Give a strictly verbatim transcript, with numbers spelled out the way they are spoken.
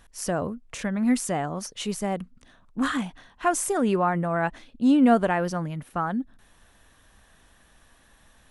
So, trimming her sails, she said, "Why, how silly you are, Nora. You know that I was only in fun."